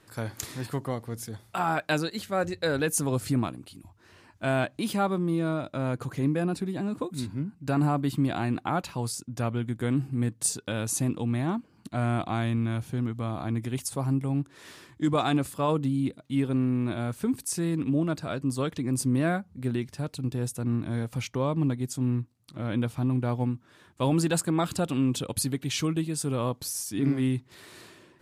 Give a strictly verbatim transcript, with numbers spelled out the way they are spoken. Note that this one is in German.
Okay, ich gucke mal kurz hier. Ah, also ich war die, äh, letzte Woche viermal im Kino. Äh, ich habe mir äh, Cocaine Bear natürlich angeguckt. Mhm. Dann habe ich mir einen Arthouse-Double gegönnt mit äh, Saint-Omer. Äh, ein äh, Film über eine Gerichtsverhandlung, über eine Frau, die ihren äh, fünfzehn Monate alten Säugling ins Meer gelegt hat und der ist dann äh, verstorben und da geht es um äh, in der Verhandlung darum, warum sie das gemacht hat und ob sie wirklich schuldig ist oder ob es irgendwie